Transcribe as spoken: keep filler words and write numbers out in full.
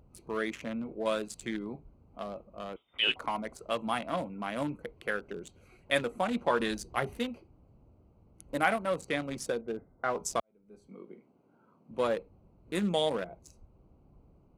inspiration was to uh, uh, create comics of my own, my own characters. And the funny part is, I think, and I don't know if Stan Lee said this outside of this movie, but in Mallrats,